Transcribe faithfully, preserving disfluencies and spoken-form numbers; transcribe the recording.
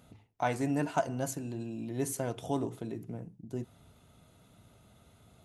عايزين نلحق الناس اللي, اللي لسه هيدخلوا في الإدمان دي.